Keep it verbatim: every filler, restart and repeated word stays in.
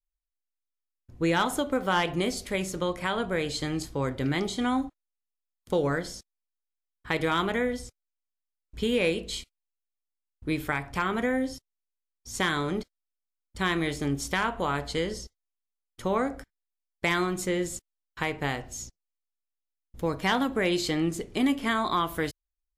We also provide N I S T-traceable calibrations for dimensional, force, hydrometers, pH, refractometers, sound, timers and stopwatches, torque, balances, pipettes. For calibrations, Innocal offers